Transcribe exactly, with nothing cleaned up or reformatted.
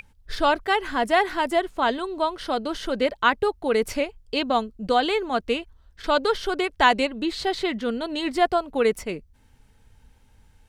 সরকার হাজার হাজার ফালুন গং সদস্যদের আটক করেছে এবং দলের মতে, সদস্যদের তাদের বিশ্বাসের জন্য নির্যাতন করেছে।